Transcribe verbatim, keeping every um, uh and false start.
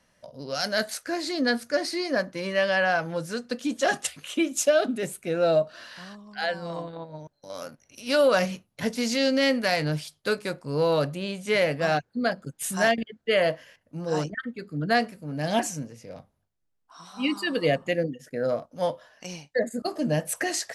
うわ、懐かしい、懐かしいなんて言いながら、もうずっと聞いちゃって、聞いちゃうんですけど、ああの、要ははちじゅうねんだいのヒット曲を ディージェー あ、があ、うまくつなはい、げて、もうはい。何曲も何曲も流すんですよ。YouTube でやってああ、るんですけど、もええ。う、すごく懐かしく